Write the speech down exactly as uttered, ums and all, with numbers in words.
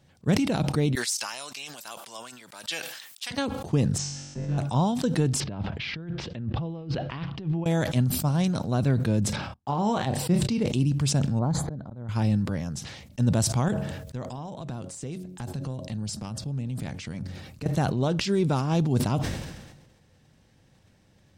Ready to upgrade your style game without blowing your budget? Check out Quince. They've got all the good stuff, shirts and polos, activewear, and fine leather goods, all at fifty to eighty percent less than other high-end brands. And the best part? They're all about safe, ethical, and responsible manufacturing. Get that luxury vibe without...